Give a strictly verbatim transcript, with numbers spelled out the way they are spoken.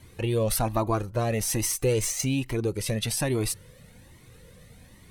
salvaguardare se stessi, credo che sia necessario est-